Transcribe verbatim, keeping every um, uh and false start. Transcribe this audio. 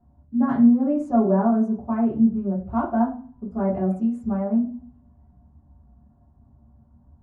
Not nearly so well as a quiet evening with papa, replied Elsie, smiling.